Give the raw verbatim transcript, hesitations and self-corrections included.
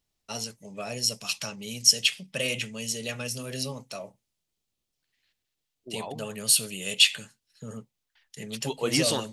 Casa com vários apartamentos. É tipo um prédio, mas ele é mais na horizontal. Tempo Uau. da União Soviética. Tem muita Tipo, coisa horizon... lá.